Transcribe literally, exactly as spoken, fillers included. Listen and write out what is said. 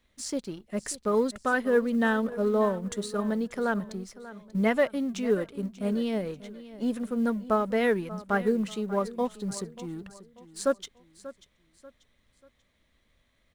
city, exposed by her renown alone to so many calamities, never endured in any age, even from the barbarians by whom she was often subdued, such